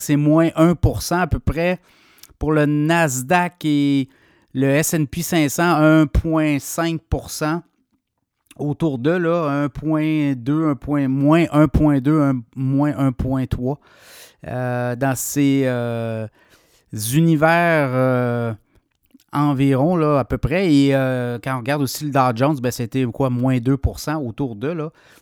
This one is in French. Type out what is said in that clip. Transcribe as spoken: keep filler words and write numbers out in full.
c'est moins un pour cent à peu près. Pour le Nasdaq et le S and P cinq cents, un virgule cinq pour cent. Autour de là, un virgule deux, un point, moins un virgule deux, un, moins un virgule trois. Euh, dans ces euh, univers euh, environ, là, à peu près. Et euh, quand on regarde aussi le Dow Jones, ben, c'était quoi, moins deux pour cent autour de là.